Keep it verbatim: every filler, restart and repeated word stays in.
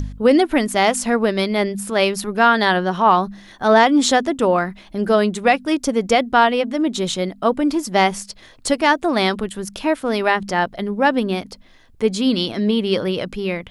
When the princess, her women, and slaves were gone out of the hall, Aladdin shut the door, and going directly to the dead body of the magician, opened his vest, took out the lamp which was carefully wrapped up, and rubbing it, the genie immediately appeared.